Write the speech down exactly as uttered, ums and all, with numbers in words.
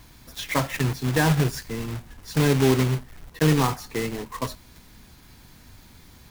obstructions in downhill skiing, snowboarding, telemark skiing and cross